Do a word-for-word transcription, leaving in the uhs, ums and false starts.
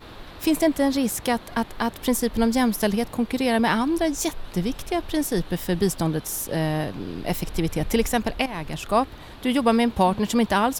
Finns det inte en risk att, att, att principen om jämställdhet konkurrerar med andra jätteviktiga principer för biståndets eh, effektivitet? Till exempel ägarskap. Du jobbar med en partner som inte alls